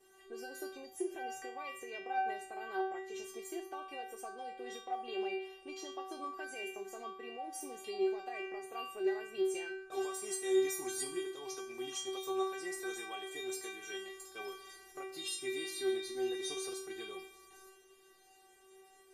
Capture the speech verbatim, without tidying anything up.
Но за высокими цифрами скрывается и обратная сторона. Практически все сталкиваются с одной и той же проблемой. Личным подсобным хозяйством в самом прямом смысле не хватает пространства для развития. У вас есть ресурс земли для того, чтобы мы личное подсобное хозяйство развивали, фермерское движение? Каковое? Практически весь сегодня земельный ресурс распределен.